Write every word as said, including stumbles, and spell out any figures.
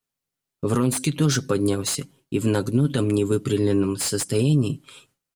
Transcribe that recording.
Вронский тоже поднялся и в нагнутом невыпрямленном состоянии